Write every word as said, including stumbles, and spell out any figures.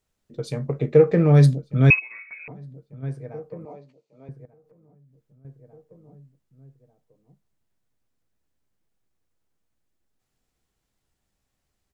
situación, porque creo que no es, no es, no es grato, ¿no? No es grato, ¿no? No es grato, ¿no? No es grato, ¿no?